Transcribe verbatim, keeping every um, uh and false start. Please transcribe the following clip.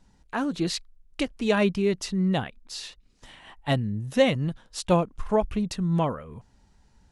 I'll just get the idea tonight, and then start properly tomorrow.